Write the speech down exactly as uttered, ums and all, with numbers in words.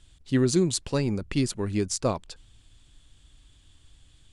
He resumes playing the piece where he had stopped.